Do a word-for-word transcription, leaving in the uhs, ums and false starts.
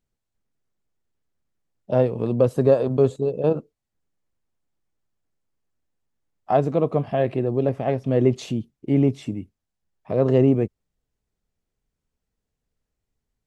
ايوه بس جا بس إيه، عايز اجرب كام حاجه كده. بيقول لك في حاجه اسمها ليتشي. ايه ليتشي دي؟ حاجات غريبه.